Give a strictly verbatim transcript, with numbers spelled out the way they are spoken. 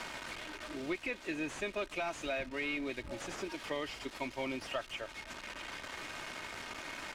Wicket is a simple class library with a consistent approach to component structure.